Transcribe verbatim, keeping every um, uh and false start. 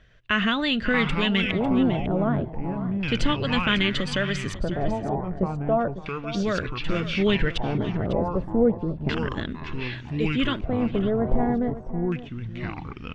I highly encourage women or women alike to talk with a financial services professional to start work to avoid retirement hurdles before you encounter them. If you don't plan for your retirement,